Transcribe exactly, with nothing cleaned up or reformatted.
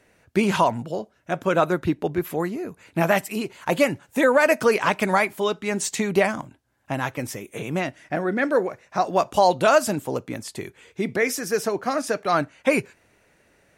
Be humble and put other people before you. Now that's, e- again, theoretically, I can write Philippians two down and I can say amen. And remember what, how, what Paul does in Philippians two. He bases this whole concept on, hey,